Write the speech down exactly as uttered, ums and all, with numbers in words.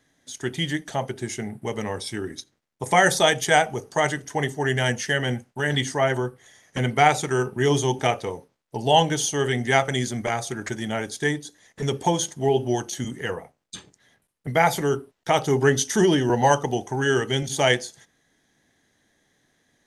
Strategic Competition Webinar Series. A fireside chat with Project twenty forty-nine Chairman Randy Shriver and Ambassador Ryozo Kato, the longest-serving Japanese ambassador to the United States in the post-World War Two era. Ambassador Kato brings truly remarkable career of insights